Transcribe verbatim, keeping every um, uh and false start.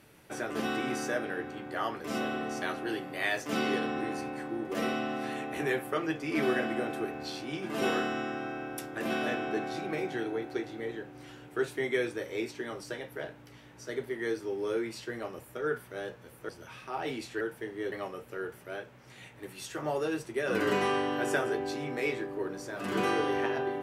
It sounds like D seven or a deep dominant seven. It sounds really nasty in a bluesy, cool way. And then from the D, we're going to be going to a G chord. And, and the G major, the way you play G major, first finger goes to the A string on the second fret. Second finger goes to the low E string on the third fret. The third is the high E string. Third finger goes on the third fret. And if you strum all those together, that sounds like G major chord, and it sounds really, really happy.